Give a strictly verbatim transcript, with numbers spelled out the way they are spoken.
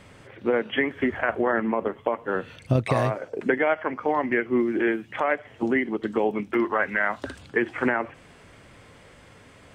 The jinxie hat-wearing motherfucker. Okay. Uh, the guy from Colombia who is tied for the lead with the Golden Boot right now is pronounced